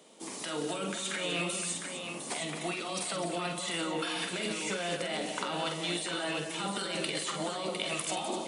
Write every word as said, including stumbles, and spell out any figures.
the work streams, and we also want to make sure that our New Zealand public is well informed